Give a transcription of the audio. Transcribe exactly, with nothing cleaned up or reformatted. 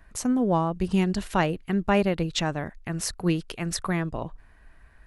on the wall began to fight and bite at each other and squeak and scramble.